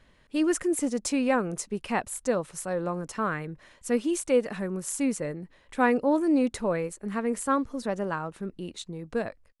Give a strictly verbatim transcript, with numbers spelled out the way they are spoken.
He was considered too young to be kept still for so long a time, so he stayed at home with Susan, trying all the new toys and having samples read aloud from each new book.